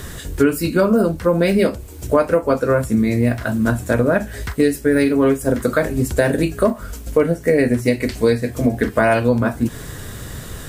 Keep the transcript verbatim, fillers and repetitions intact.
Pero si yo hablo de un promedio, cuatro a cuatro horas y media a más tardar, y después de ahí lo vuelves a retocar y está rico. Por eso es que les decía que puede ser como que para algo más.